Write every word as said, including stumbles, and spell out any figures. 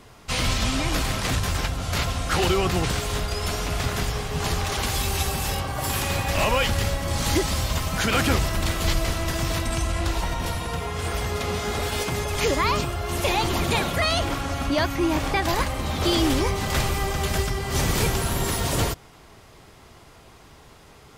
これはどうだ。甘い。砕けろ。くらえ。正義絶対。よくやったわ。いいよ。